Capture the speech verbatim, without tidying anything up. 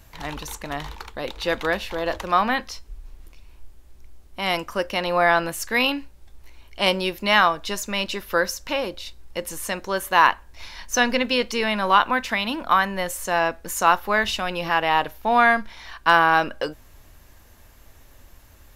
I'm just gonna write gibberish right at the moment and click anywhere on the screen, and you've now just made your first page. It's as simple as that. So I'm going to be doing a lot more training on this uh, software, showing you how to add a form, um,